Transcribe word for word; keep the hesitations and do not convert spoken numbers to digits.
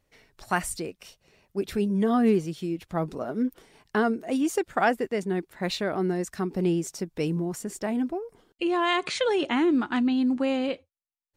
plastic, which we know is a huge problem. Um, are you surprised that there's no pressure on those companies to be more sustainable? Yeah, I actually am. I mean, we're